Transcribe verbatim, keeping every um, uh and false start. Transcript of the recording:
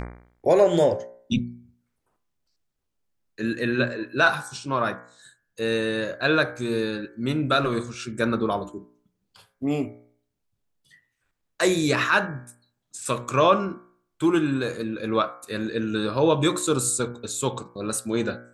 ولا النار؟ ال... ال... لا هخش نار عادي. آه، قال لك آه، مين بقى اللي يخش الجنة دول على طول؟ مين؟ اي حد سكران طول ال... ال... الوقت، ال- اللي هو بيكسر السك... السكر، ولا اسمه ايه ده؟